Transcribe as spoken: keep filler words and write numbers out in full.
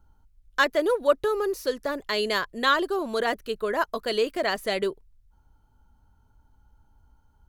అతను ఒట్టోమన్ సుల్తాన్ అయిన నాలుగవ మురాద్ కి కూడా ఒక లేఖ రాశాడు.